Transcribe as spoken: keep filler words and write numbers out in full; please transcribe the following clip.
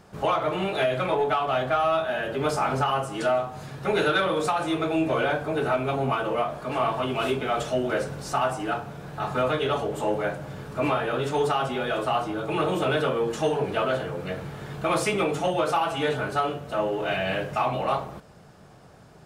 好啦，咁誒今日會教大家誒點樣散沙紙啦。咁其實咧，我哋個沙紙有咩工具咧？咁其實喺五金鋪買到啦。咁啊可以買啲比較粗嘅沙紙啦。啊，佢有分幾多毫數嘅。咁啊有啲粗沙紙，有幼沙紙啦。咁啊通常咧就會用粗同幼一齊用嘅。咁啊先用粗嘅沙紙咧，牆身就誒打磨啦。